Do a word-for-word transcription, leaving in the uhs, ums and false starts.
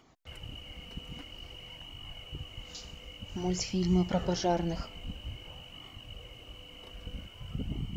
мультфильмы про пожарных.